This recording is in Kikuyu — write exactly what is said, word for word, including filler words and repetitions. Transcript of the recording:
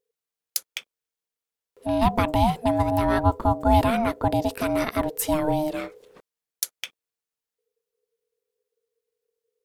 He mbere nĩ mũthenya wa gũkũngũĩra na kũririkana aruti a wĩra.